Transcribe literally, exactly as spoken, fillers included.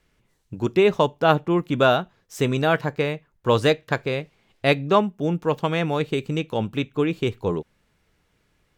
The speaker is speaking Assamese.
গোটেই সপ্তাহটোৰ কিবা চেমিনাৰ থাকে, প্ৰজেক্ট থাকে, একদম পোনপ্ৰথমে মই সেইখিনি কমপ্লিট কৰি শেষ কৰোঁ